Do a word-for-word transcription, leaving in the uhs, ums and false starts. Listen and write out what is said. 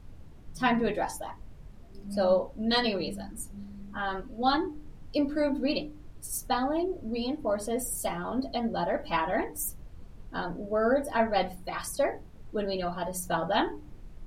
Time to address that. So many reasons. Um, one, improved reading. Spelling reinforces sound and letter patterns. Um, words are read faster when we know how to spell them.